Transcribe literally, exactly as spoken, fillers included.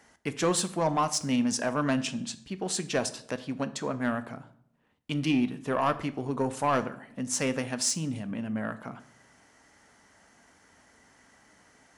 If Joseph Wilmot's name is ever mentioned, people suggest that he went to America. Indeed, there are people who go farther and say they have seen him in America.